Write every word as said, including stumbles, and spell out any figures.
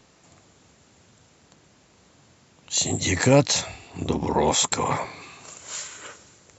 синдикат дубровского